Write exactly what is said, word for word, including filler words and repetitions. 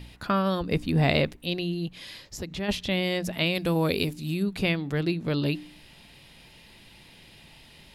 com if you have any suggestions and or if you can really relate